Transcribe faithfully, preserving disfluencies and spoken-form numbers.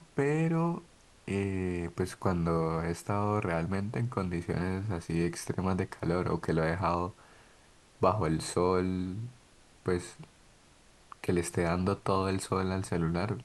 pero eh, pues cuando he estado realmente en condiciones así extremas de calor o que lo he dejado bajo el sol, pues que le esté dando todo el sol al celular,